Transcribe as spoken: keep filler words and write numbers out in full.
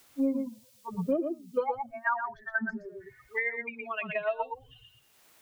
is a big get now in terms of where we want to go.